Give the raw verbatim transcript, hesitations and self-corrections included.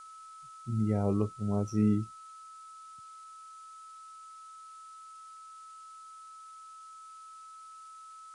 Diablo, como así?